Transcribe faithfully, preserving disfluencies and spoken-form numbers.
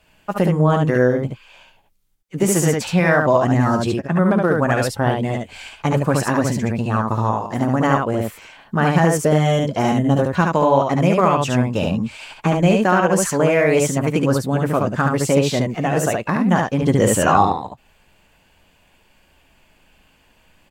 often wondered, this is a terrible analogy, but I remember when I was pregnant, and of course I wasn't drinking alcohol, and I went out with my husband and another couple, and they were all drinking, and they thought it was hilarious and everything was wonderful in the conversation, and I was like, I'm not into this at all.